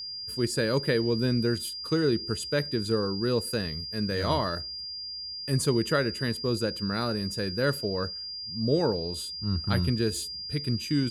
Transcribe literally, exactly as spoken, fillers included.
if we say, okay, well, then there's clearly perspectives are a real thing, and they yeah. are. And so we try to transpose that to morality and say, therefore, morals, mm-hmm. I can just pick and choose